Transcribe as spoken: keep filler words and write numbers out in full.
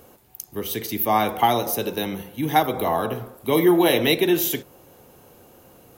Verse sixty-five, Pilate said to them, "You have a guard. Go your way. Make it as secure